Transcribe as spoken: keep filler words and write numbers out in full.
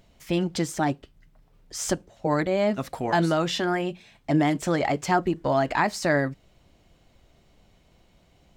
think just like supportive, of course, emotionally and mentally. I tell people, like, I've served